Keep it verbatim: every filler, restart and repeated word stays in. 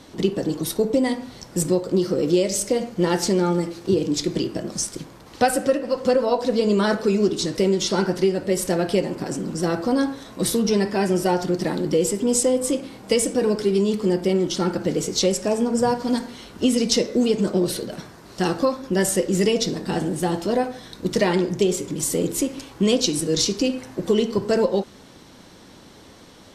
pripadniku skupine zbog njihove vjerske, nacionalne i etničke pripadnosti. Pa se prvo, prvo okrivljeni Marko Jurić na temelju članka tri dvadesет pet stavak jedan Kaznenog zakona osuđuje na kaznu zatvora u trajanju deset mjeseci, te se prvo okrivljeniku na temelju članka pedeset šest Kaznenog zakona izriče uvjetna osuda, tako da se izrečena kazna zatvora u trajanju deset mjeseci neće izvršiti ukoliko prvo